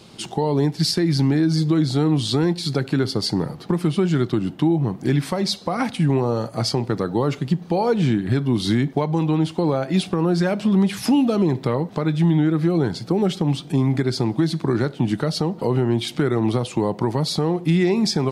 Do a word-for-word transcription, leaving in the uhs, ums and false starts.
escola entre seis meses e dois anos antes daquele assassinato. O professor diretor de turma, ele faz parte de uma ação pedagógica que pode reduzir o abandono escolar. Isso para nós é absolutamente fundamental para diminuir a violência. Então nós estamos ingressando com esse projeto de indicação, obviamente esperamos a sua aprovação e em sendo